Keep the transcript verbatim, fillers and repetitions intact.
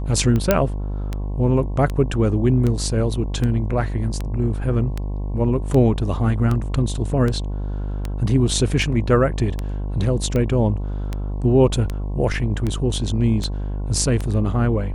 As for himself, one looked backward to where the windmill sails were turning black against the blue of heaven, one looked forward to the high ground of Tunstall Forest, and he was sufficiently directed and held straight on, the water washing to his horse's knees, as safe as on a highway.